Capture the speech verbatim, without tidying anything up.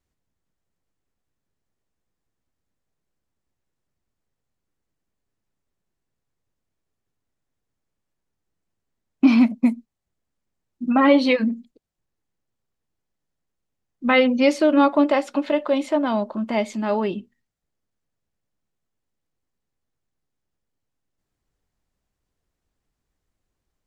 Mas, Gil, mas isso não acontece com frequência, não. Acontece na Oi.